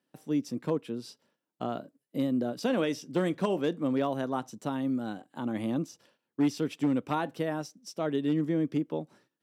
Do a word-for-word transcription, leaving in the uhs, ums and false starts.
athletes and coaches. Uh, and uh, so anyways, during COVID, when we all had lots of time uh, on our hands, researched doing a podcast, started interviewing people.